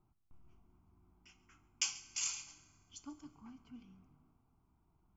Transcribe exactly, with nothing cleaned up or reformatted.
что такое тюлень